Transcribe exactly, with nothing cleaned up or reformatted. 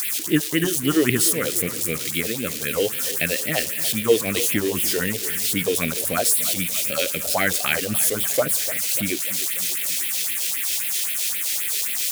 It, it is literally his story. It's the beginning, the middle, and the end. He goes on a hero's journey. He goes on a quest. He uh, acquires items for his quest. He